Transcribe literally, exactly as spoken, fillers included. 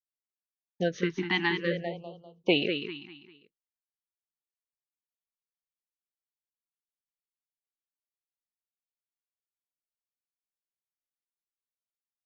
No sé si tenés... Sí.